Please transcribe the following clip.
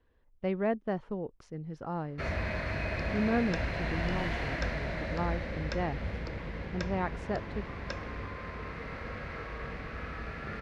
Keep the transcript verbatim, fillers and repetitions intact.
They read their thoughts in his eyes. He murmured to them nonsense of life and death, and they accepted